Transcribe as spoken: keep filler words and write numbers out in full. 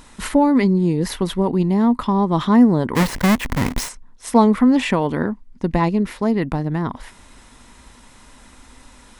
form in use was what we now call the Highland or Scotch pipes, slung from the shoulder, the bag inflated by the mouth.